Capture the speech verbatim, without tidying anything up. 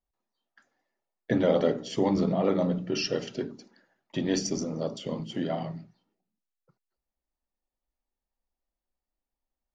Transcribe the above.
In der Redaktion sind alle damit beschäftigt, die nächste Sensation zu jagen.